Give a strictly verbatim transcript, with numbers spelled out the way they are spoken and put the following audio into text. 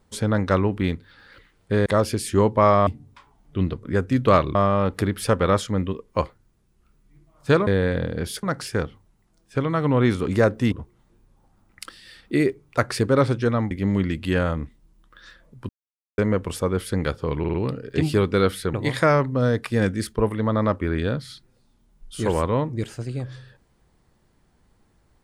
σε έναν καλούπι ε, κάθε σιώπα. Γιατί το άλλο, κρύψα, περάσουμε το... Oh. Θέλω ε, να ξέρω, θέλω να γνωρίζω γιατί. Ε, τα ξεπέρασα και έναν δική μου ηλικία που δεν με προστάτευσε καθόλου, ε, χειροτέρευσε. Λόγω. Είχα ε, γενετής πρόβλημα αναπηρίας, σοβαρό. Διορθώθηκε.